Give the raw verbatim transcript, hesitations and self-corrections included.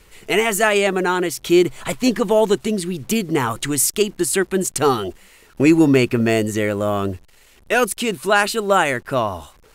And as I am an honest kid, I think of all the things we did now to escape the serpent's tongue. We will make amends ere long. Else Kid Flash a liar call.